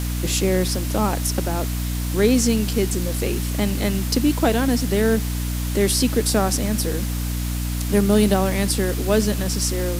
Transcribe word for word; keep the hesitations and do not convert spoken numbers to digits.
to share some thoughts about raising kids in the faith. And and to be quite honest, their their secret sauce answer, their million dollar answer wasn't necessarily